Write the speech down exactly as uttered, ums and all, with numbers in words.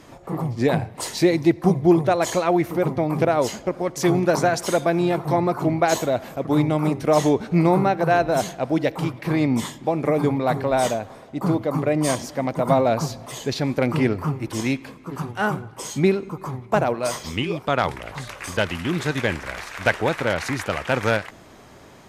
Ja, si ell puc voltar la clau i fer-te un trau, però pot ser un desastre venir a com a combatre. Avui no m'hi trobo, no m'agrada. Avui aquí crim, bon rotllo amb la Clara. I tu que emprenyes, que m'atabales, deixa'm tranquil. I t'ho dic, ah, mil paraules. Mil paraules, de dilluns a divendres, de quatre a sis de la tarda,